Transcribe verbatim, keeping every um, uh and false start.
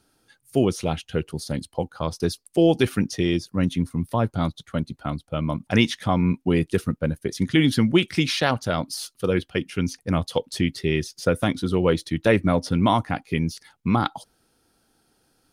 forward slash Total Saints podcast. There's four different tiers ranging from five pounds to twenty pounds per month, and each come with different benefits, including some weekly shout outs for those patrons in our top two tiers. So thanks as always to Dave Melton, Mark Atkins, Matt